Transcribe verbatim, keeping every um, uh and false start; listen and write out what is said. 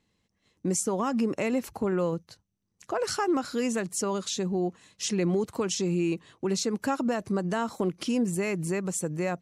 מסורג עם אלף קולות. כל אחד מכריז על צורך שהוא שלמות כלשהי, ולשם כך בהתמדה חונקים זה את זה בשדה